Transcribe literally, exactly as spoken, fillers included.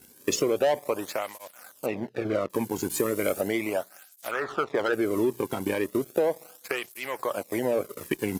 e solo dopo, diciamo, la composizione della famiglia. Adesso si avrebbe voluto cambiare tutto, cioè il primo, il primo